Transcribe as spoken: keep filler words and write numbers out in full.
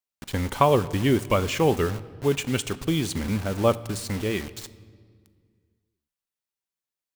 and collared the youth by the shoulder, which Mister Pleasman had left disengaged.